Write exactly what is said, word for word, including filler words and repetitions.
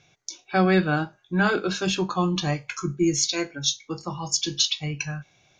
However, no official contact could be established with the hostage-taker.